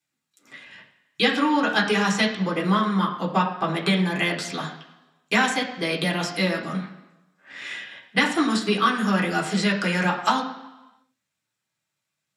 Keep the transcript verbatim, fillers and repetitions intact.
Jag tror att jag har sett både mamma och pappa med denna rädsla. Jag har sett det i deras ögon. Därför måste vi anhöriga försöka göra allt